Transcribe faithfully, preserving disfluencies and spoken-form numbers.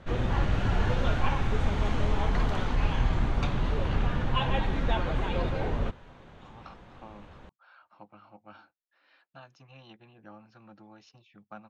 好，好吧，好吧，那今天也跟你聊了这么多兴趣有关的